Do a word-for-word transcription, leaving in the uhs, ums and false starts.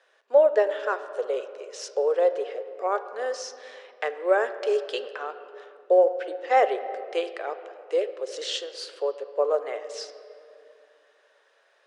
More than half the ladies already had partners and were taking up or preparing to take up their positions for the Polonaise.